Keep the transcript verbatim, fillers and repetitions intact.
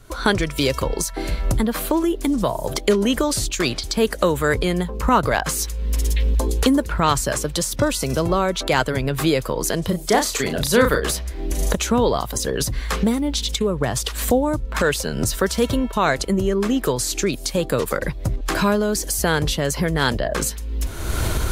hundred vehicles, and a fully involved illegal street takeover in progress. In the process of dispersing the large gathering of vehicles and pedestrian observers, patrol officers managed to arrest four persons for taking part in the illegal street takeover. Carlos Sanchez Hernandez,